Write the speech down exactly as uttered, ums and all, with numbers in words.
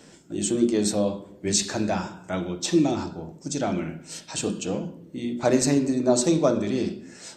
예수님께서 외식한다라고 책망하고 꾸지람을 하셨죠. 이 바리새인들이나 서기관들이